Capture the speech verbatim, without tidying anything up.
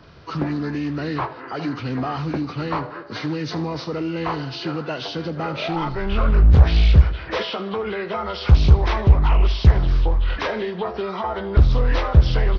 Community made, how you claim by who you claim. If you ain't someone for the land, shit what that shit about you. I've been under pressure, echándole ganas, hustle on what I was sent for. Any working hard enough for y'all to say I'm